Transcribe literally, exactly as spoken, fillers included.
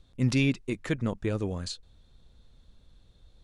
Indeed, it could not be otherwise.